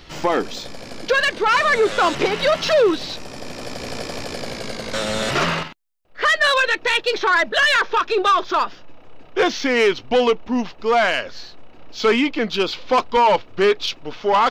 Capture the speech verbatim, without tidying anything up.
first. You're the driver, you dumb pig! You choose! Hand over the takings or I blow your fucking balls off! This here is bulletproof glass. So you can just fuck off, bitch, before I